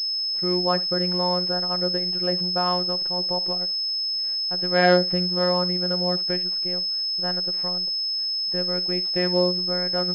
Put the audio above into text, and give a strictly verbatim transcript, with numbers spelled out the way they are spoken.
through wide-spreading lawns and under the interlacing boughs of tall poplars. At the rear, things were on even a more spacious scale than at the front. There were great stables where a dozen